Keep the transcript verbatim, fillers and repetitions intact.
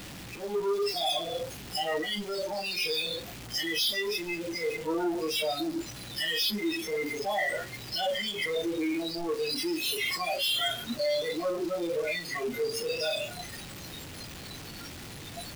over a cloud, and a rainbow upon his head, and his face in his gold of the sun, and his feet is covered with fire. That angel would be no more than Jesus Christ. Uh, no, no other angel could fit that.